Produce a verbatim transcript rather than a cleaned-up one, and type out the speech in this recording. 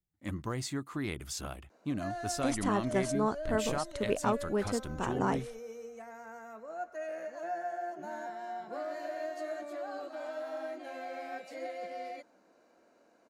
Embrace your creative side. You know, the side your mom gave you, and shop to be outwitted by life.